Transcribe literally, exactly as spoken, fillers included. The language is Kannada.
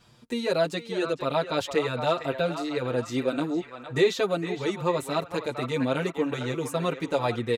ಭಾರತೀಯ ರಾಜಕೀಯದ ಪರಾಕಾಷ್ಠೆಯಾದ ಅಟಲ್ಜಿಯವರ ಜೀವನವು ದೇಶವನ್ನು ವೈಭವ ಸಾರ್ಥಕತೆಗೆ ಮರಳಿ ಕೊಂಡೊಯ್ಯಲು ಸಮರ್ಪಿತವಾಗಿದೆ.